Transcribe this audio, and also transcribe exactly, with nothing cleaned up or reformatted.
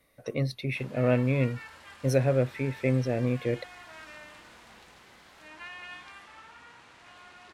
at the institution around noon, as I have a few things I need to attend.